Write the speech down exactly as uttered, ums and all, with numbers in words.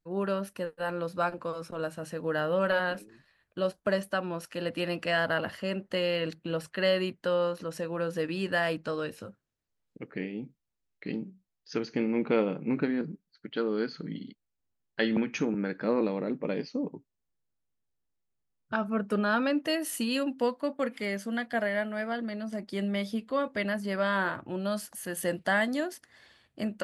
seguros que dan los bancos o las aseguradoras, los préstamos que le tienen que dar a la gente, el- los créditos, los seguros de vida y todo eso. Ok, ok. Sabes que nunca, nunca había escuchado de eso y hay mucho mercado laboral para eso. Afortunadamente sí, un poco porque es una carrera nueva, al menos aquí en México, apenas lleva unos sesenta años.